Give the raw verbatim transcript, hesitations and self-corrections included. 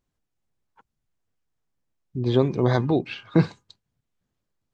ديجون ما بحبوش.